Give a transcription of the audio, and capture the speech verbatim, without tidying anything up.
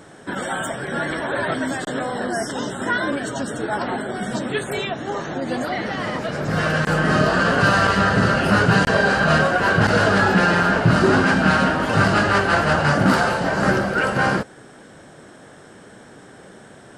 It's just